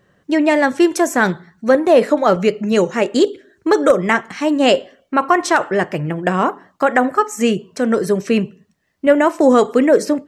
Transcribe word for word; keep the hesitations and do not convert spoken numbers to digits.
Nhiều nhà làm phim cho rằng vấn đề không ở việc nhiều hay ít, mức độ nặng hay nhẹ, mà quan trọng là cảnh nóng đó có đóng góp gì cho nội dung phim. Nếu nó phù hợp với nội dung